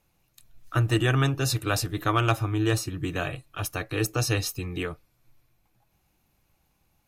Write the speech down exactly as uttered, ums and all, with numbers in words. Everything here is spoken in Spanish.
Anteriormente se clasificaba en la familia Sylviidae, hasta que esta se escindió.